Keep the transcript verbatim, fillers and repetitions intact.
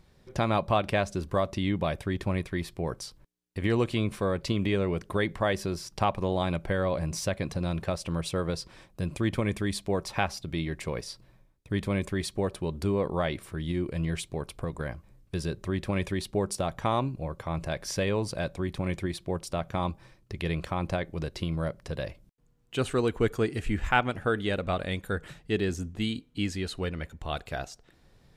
Time Out Podcast is brought to you by three twenty-three Sports. If you're looking for a team dealer with great prices, top-of-the-line apparel, and second-to-none customer service, then three twenty-three Sports has to be your choice. three twenty-three Sports will do it right for you and your sports program. Visit three twenty-three sports dot com or contact sales at three twenty-three sports dot com to get in contact with a team rep today. Just really quickly, if you haven't heard yet about Anchor, it is the easiest way to make a podcast.